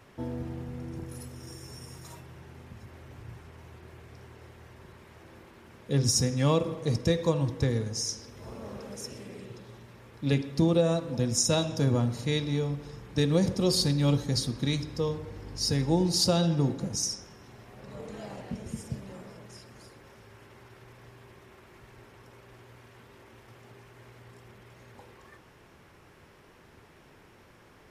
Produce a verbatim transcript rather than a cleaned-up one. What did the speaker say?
El Señor esté con ustedes. Lectura del Santo Evangelio de nuestro Señor Jesucristo según San Lucas. Gloria a ti, Señor Jesús.